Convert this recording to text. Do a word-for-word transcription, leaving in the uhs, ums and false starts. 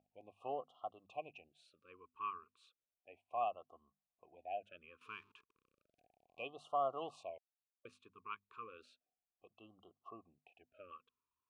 When the fort had intelligence that they were pirates, they fired at them, but without any effect. Davis fired also, hoisted the black colours, but deemed it prudent to depart.